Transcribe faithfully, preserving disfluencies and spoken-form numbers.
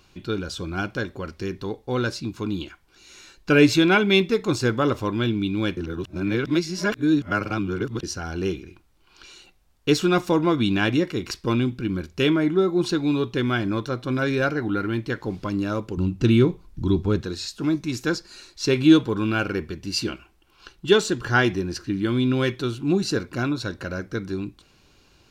de la sonata, el cuarteto o la sinfonía. Tradicionalmente conserva la forma del minueto, alegre. Es una forma binaria que expone un primer tema y luego un segundo tema en otra tonalidad, regularmente acompañado por un trío, grupo de tres instrumentistas, seguido por una repetición. Joseph Haydn escribió minuetos muy cercanos al carácter de un